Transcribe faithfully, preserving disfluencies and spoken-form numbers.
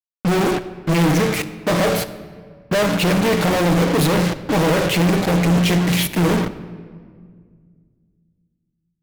bu mevcut. Fakat ben kendi kanalıma özel olarak kendi kontrolü çekmek istiyorum.